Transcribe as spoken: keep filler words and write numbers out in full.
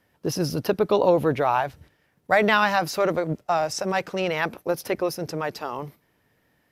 This is the typical overdrive. Right now I have sort of a, a semi-clean amp. Let's take a listen to my tone.